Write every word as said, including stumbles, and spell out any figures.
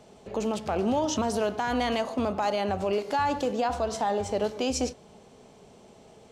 Κόσμος παλμούς, μας ρωτάνε αν έχουμε πάρει αναβολικά και διάφορες άλλες ερωτήσεις.